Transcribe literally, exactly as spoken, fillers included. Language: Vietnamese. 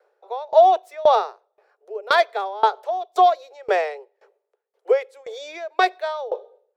có ô chiêu à vụ nãy cào à thô cho ý như mèn với chú ý mấy cào